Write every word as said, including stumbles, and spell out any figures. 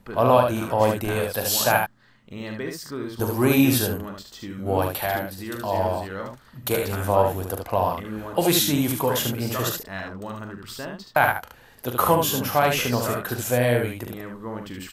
I like the idea of the sat. And basically, the reason why characters are getting involved with the plot. Obviously, you've got some interest at one hundred percent. The concentration of it could vary.